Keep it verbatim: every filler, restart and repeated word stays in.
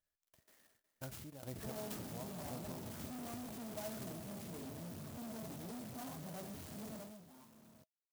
Ainsi, la référence au droit en rapport de